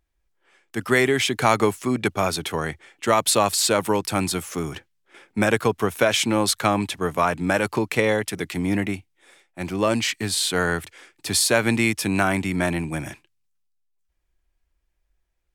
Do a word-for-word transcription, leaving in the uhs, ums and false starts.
The Greater Chicago Food Depository drops off several tons of food. Medical professionals come to provide medical care to the community, and lunch is served to seventy to ninety men and women.